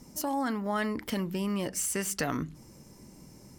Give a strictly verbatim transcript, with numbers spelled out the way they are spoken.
It's all in one convenient system.